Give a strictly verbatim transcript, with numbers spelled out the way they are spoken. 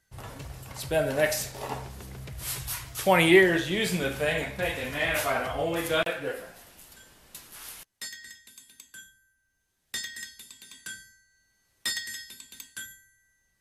Spend the next twenty years using the thing and thinking, man, if I'd only done it different.